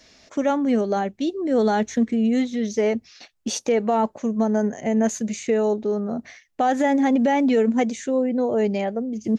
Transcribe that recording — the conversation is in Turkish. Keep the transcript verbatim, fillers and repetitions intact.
kuramıyorlar, bilmiyorlar çünkü yüz yüze işte bağ kurmanın e, nasıl bir şey olduğunu. Bazen hani ben diyorum hadi şu oyunu oynayalım bizim